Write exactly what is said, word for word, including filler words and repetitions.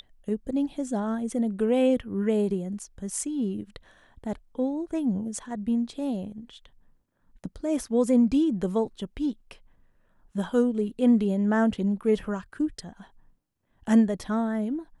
opening his eyes in a great radiance, perceived that all things had been changed. The place was indeed the Vulture Peak, the holy Indian mountain Gridhrakûta, and the time